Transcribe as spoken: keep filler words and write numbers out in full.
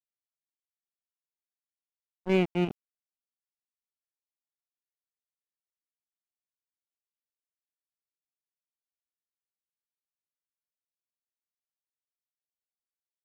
जी, जी।